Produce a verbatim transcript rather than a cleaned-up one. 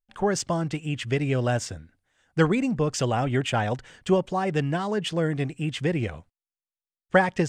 correspond to each video lesson. The reading books allow your child to apply the knowledge learned in each video. Practice